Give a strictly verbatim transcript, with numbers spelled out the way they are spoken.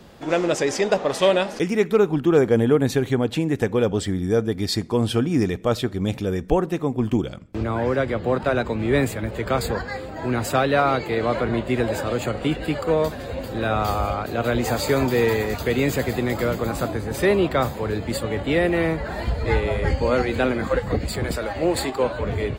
Durante unas seiscientas personas. El director de Cultura de Canelones, Sergio Machín, destacó la posibilidad de que se consolide el espacio que mezcla deporte con cultura. Una obra que aporta a la convivencia, en este caso, una sala que va a permitir el desarrollo artístico, la, la realización de experiencias que tienen que ver con las artes escénicas, por el piso que tiene, eh, poder brindarle mejores condiciones a los músicos, porque